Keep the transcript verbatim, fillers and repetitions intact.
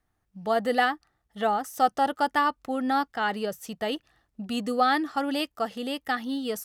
बदला र सतर्कतापूर्ण कार्यसितै, विद्वानहरूले कहिलेकाहीँ यसको